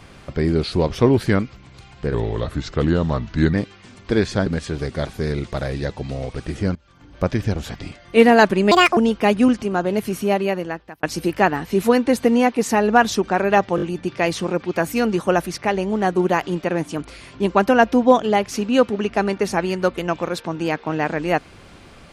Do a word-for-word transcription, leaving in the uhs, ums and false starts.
ha pedido su absolución, pero la Fiscalía mantiene tres meses de cárcel para ella como petición. Patricia Rossetti. Era la primera, única y última beneficiaria del acta falsificada. Cifuentes tenía que salvar su carrera política y su reputación, dijo la fiscal en una dura intervención. Y en cuanto la tuvo, la exhibió públicamente sabiendo que no correspondía con la realidad.